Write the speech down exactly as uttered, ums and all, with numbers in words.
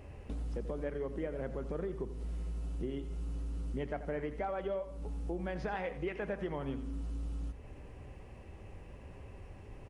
sector de Río Piedras de Puerto Rico, y mientras predicaba yo un mensaje, di este testimonio.